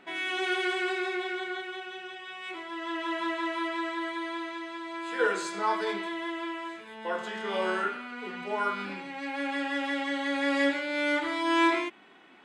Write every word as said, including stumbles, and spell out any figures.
Here's nothing particular important.